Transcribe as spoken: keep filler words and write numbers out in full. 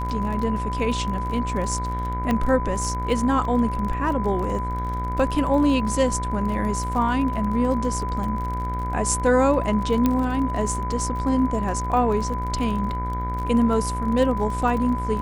conflicting identification of interest and purpose is not only compatible with, but can only exist when there is fine and real discipline, as thorough and genuine as the discipline that has always obtained in the most formidable fighting fleet